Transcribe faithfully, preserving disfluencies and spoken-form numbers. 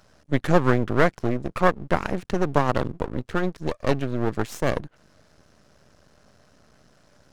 Recovering directly, the carp dived to the bottom, but returning to the edge of the river said,